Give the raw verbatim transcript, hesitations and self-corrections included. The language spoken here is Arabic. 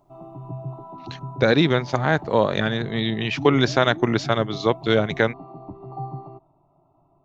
تقريبا ساعات اه يعني مش كل سنة كل سنة بالظبط، يعني كان